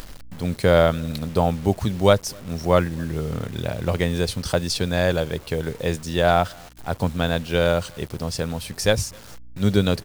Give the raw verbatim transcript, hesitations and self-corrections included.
Donc, euh, dans beaucoup de boîtes, on voit le, la, l'organisation traditionnelle avec le S D R, Account Manager et potentiellement Success. Nous, de notre